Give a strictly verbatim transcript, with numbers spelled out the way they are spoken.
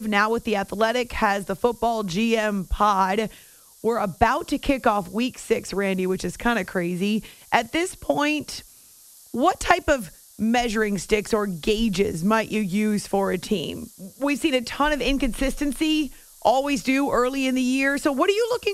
Now with The Athletic has the Football G M pod. We're about to kick off week six, Randy, which is kind of crazy. At this point, what type of measuring sticks or gauges might you use for a team? We've seen a ton of inconsistency, always do early in the year. So what are you looking